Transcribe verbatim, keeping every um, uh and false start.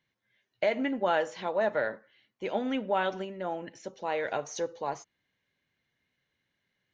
Edman was, however, the only widely known supplier of surplus.